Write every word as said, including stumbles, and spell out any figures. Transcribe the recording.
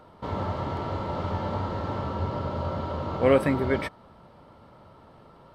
What do I think of it?